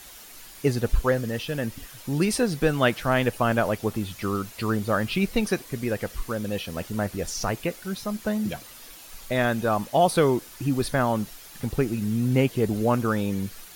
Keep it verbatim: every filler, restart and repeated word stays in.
is it a premonition? And Lisa's been like trying to find out like what these dr- dreams are, and she thinks it could be like a premonition, like he might be a psychic or something. Yeah. And um, also, he was found completely naked, wandering